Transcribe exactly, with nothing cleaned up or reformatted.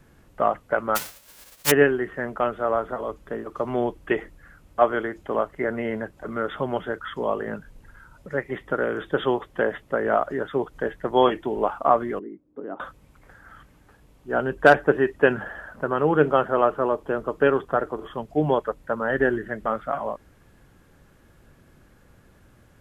taas tämä edellisen kansalaisaloitteen, joka muutti avioliittolakia niin, että myös homoseksuaalien rekisteröidystä suhteesta ja, ja suhteesta voi tulla avioliittoja. Ja nyt tästä sitten tämän uuden kansalaisaloitteen, jonka perustarkoitus on kumota tämä edellisen kansalaisaloitteen